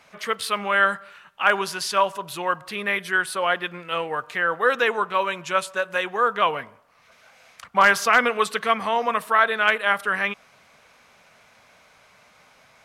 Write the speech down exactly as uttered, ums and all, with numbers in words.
trip somewhere. I was a self-absorbed teenager, so I didn't know or care where they were going, just that they were going. My assignment was to come home on a Friday night after hanging